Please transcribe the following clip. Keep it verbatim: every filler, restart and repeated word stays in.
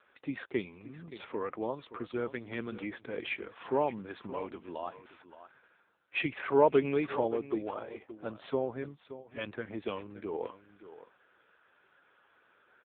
schemes for at once preserving him and Eustacia from this mode of life, she throbbingly followed the way, and saw him enter his own door.